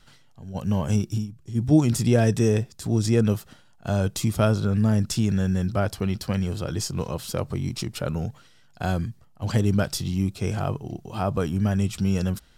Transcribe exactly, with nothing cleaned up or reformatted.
and whatnot. He he he bought into the idea towards the end of uh two thousand nineteen, and then by twenty twenty, he was like, "Listen, I've set up a YouTube channel. Um, I'm heading back to the U K. How how about you manage me?" And then